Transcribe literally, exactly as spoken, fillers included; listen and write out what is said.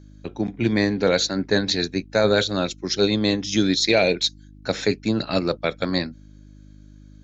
El compliment de les sentències dictades en els procediments judicials que afectin el Departament.